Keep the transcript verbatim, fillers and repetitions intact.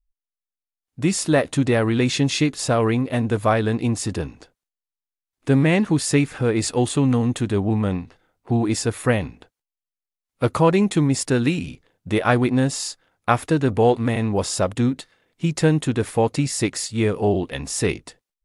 This led to their relationship souring and the violent incident. The man who saved her is also known to the woman, who is a friend. According to Mister Lee, the eyewitness, after the bald man was subdued, he turned to the forty-six-year-old and said,